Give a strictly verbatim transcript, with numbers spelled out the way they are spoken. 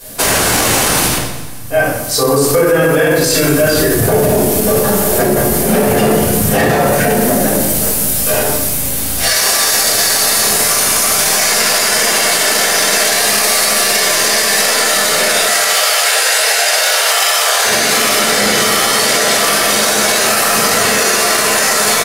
Yeah, so let's put it in the bed to see what it does here.